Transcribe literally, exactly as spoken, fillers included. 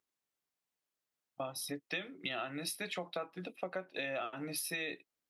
Bahsettim. Ya, annesi de çok tatlıydı fakat, eee, annesi